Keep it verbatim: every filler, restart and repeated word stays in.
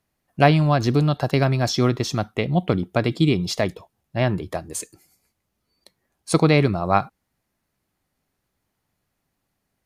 ライオンは自分のたてがみがしおれてしまってもっと立派できれいにしたいと悩んでいたんです。そこでエルマーは、